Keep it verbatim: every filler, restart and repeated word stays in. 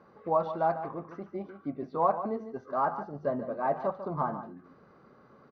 Vorschlag berücksichtigt die Besorgnis des Rates und seine Bereitschaft zum Handeln.